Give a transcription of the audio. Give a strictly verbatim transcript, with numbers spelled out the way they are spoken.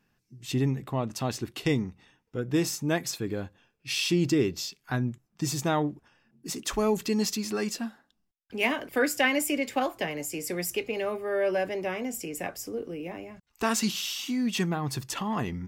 She didn't acquire the title of king, but this next figure, she did. And this is now, is it twelve dynasties later? Yeah, first dynasty to twelfth dynasty. So we're skipping over eleven dynasties. Absolutely. Yeah, yeah. That's a huge amount of time.